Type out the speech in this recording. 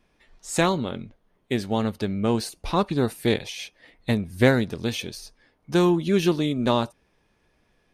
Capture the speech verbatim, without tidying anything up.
Salmon is one of the most popular fish and very delicious, though usually not